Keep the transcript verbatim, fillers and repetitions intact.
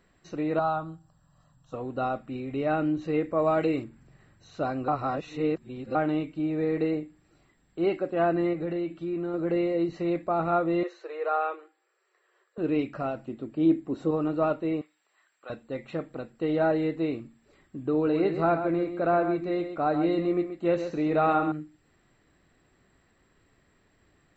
श्रीराम चौदा पिढ्यांचे पवाडे सांगा हाशे जाणे की वेडे एक त्याने घडे की न घडे ऐसे पाहावे श्रीराम रेखा तितुकी पुसोन जाते प्रत्यक्ष प्रत्यया येते डोळे झाकणे करावी ते काये निमित्य श्रीराम